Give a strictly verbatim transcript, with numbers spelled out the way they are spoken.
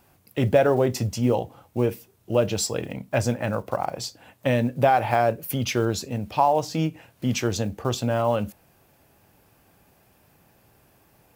a better way to deal with legislating as an enterprise. And that had features in policy, features in personnel, and